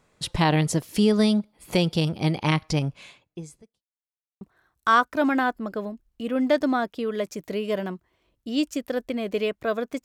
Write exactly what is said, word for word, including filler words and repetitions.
patterns of feeling, thinking, and acting is the ആക്രമണാത്മകവും ഇരുണ്ടതുമാക്കിയുള്ള ചിത്രീകരണം ഈ ചിത്രത്തിനെതിരെ പ്രവർത്തിച്ച